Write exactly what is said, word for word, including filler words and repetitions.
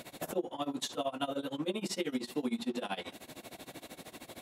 I thought I would start another little mini-series for you today.